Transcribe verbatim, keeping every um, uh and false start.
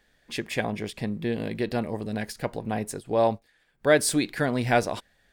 chip challengers can do, get done over the next couple of nights as well. Brad Sweet currently has